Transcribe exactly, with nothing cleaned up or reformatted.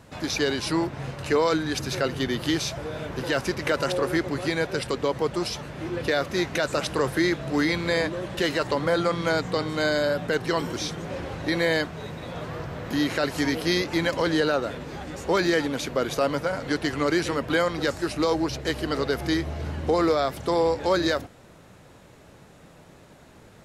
Της Ιερισσού και όλης της Χαλκιδικής για αυτή την καταστροφή που γίνεται στον τόπο τους και αυτή η καταστροφή που είναι και για το μέλλον των παιδιών τους. Είναι η Χαλκιδική, είναι όλη η Ελλάδα. Όλοι οι Έλληνες συμπαριστάμεθα, διότι γνωρίζουμε πλέον για ποιους λόγους έχει μεθοδευτεί όλο αυτό, όλη αυτή.